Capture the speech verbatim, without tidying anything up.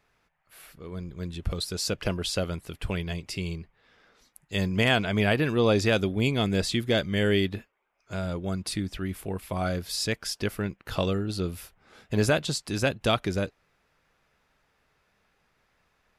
when when did you post this? September seventh of twenty nineteen. And man, I mean, I didn't realize, yeah, the wing on this, you've got married uh, one, two, three, four, five, six different colors of, and is that just, is that duck? Is that?